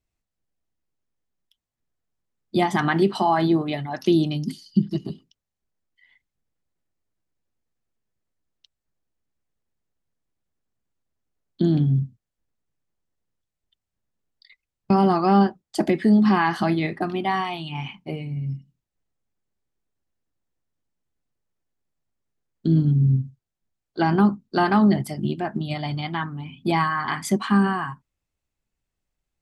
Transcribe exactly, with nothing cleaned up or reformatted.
ยาสามัญที่พออยู่อย่างน้อยปีหนึ่งอืมก็เราก็จะไปพึ่งพาเขาเยอะก็ไม่ได้ไงเอออืมแล้วนอกแล้วนอกเหนือจากนี้แบบมีอะไรแนะนำไหมยาอ่ะเสื้อผ้า